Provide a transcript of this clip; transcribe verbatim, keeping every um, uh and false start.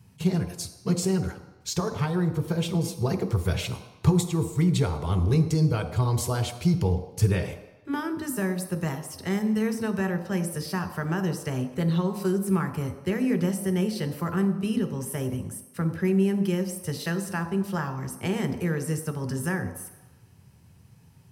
Candidates like Sandra. Start hiring professionals like a professional. Post your free job on linkedin.com slash people today. Mom deserves the best, and there's no better place to shop for Mother's Day than Whole Foods Market. They're your destination for unbeatable savings, from premium gifts to show-stopping flowers and irresistible desserts.